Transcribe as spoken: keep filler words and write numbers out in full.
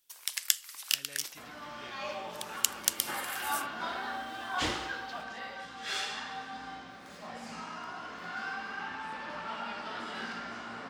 Elle a été découverte.